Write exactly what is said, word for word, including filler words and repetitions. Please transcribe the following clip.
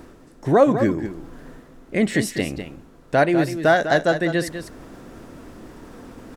Grogu. Grogu. Interesting. Interesting. Thought he was. Thought, I thought they just